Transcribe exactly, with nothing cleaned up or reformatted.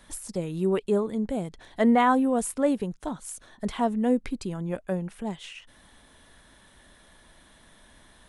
Yesterday you were ill in bed, and now you are slaving thus, and have no pity on your own flesh.